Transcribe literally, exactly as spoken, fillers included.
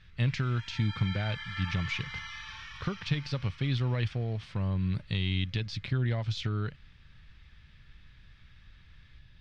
Enter to combat the jump ship. Kirk takes up a phaser rifle from a dead security officer